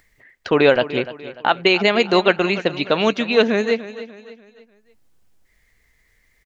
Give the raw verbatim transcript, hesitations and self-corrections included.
थोड़ी और रख ले। अब देख रहे हैं भाई दो कटोरी सब्जी कम हो चुकी है उसमें से।